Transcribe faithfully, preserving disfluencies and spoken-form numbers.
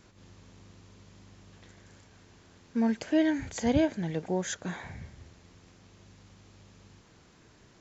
мультфильм царевна лягушка